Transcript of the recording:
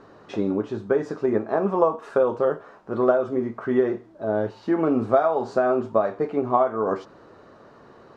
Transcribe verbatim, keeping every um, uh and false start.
machine, which is basically an envelope filter that allows me to create uh, human vowel sounds by picking harder or